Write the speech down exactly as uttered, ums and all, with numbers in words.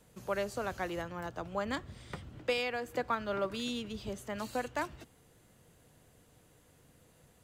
por eso la calidad no era tan buena. Pero este cuando lo vi dije, está en oferta.